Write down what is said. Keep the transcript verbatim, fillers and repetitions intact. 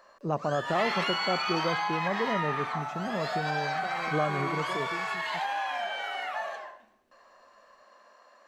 Lá pra Natal, quanto é que tá? Porque eu gastei uma grana, eu vou te mentir não, aqui no, lá no Rio Grande do Sul.